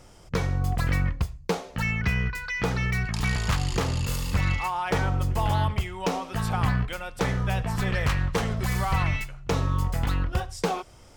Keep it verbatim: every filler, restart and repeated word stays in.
I am the bomb, you are the town. Gonna take that city to the ground. Let's stop.